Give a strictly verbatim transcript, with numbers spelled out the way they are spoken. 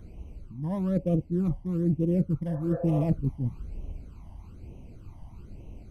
Новое партнерство в интересах развития Африки.